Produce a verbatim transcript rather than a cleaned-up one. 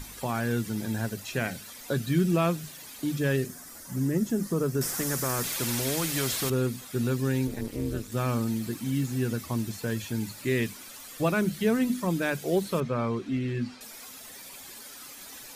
fires and, and have a chat. I do love, E J, you mentioned sort of this thing about the more you're sort of delivering and in the zone, the easier the conversations get. What I'm hearing from that also, though, is